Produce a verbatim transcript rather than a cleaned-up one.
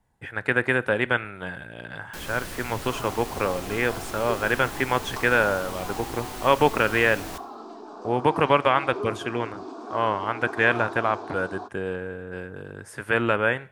احنا كده كده تقريبا آه، مش عارف في ماتشة بكرة ولا ايه، بس اه غالبا في ماتش كده بعد بكرة، اه بكرة الريال. وبكرة برضو عندك برشلونة. اه عندك ريال هتلعب ضد آه، سيفيلا باين.